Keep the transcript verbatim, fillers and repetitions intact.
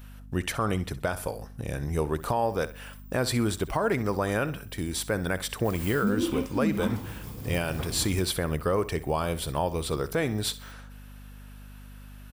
returning to Bethel. And you'll recall that as he was departing the land to spend the next twenty years with Laban and to see his family grow, take wives, and all those other things,